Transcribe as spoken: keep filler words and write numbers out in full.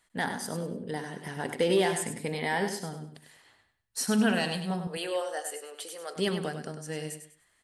nada, son la- las bacterias en general son, son organismos vivos de hace muchísimo tiempo, entonces.